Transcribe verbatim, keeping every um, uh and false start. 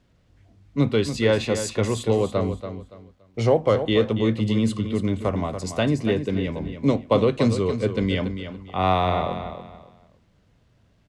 Ну, то есть я сейчас скажу слово там «жопа», и это будет единиц культурной информации. Станет ли это мемом? Ну, по Докинзу это мем. А